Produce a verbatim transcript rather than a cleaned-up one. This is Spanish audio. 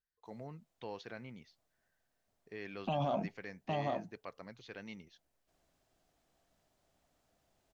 común, todos eran ninis. Eh, los, los Ajá, diferentes ajá. departamentos eran ninis.